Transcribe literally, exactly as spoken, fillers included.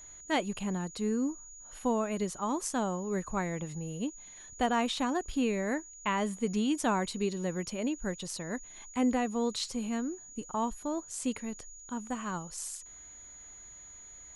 that you cannot do, for it is also required of me that I shall appear as the deeds are to be delivered to any purchaser, and divulge to him the awful secret of the house.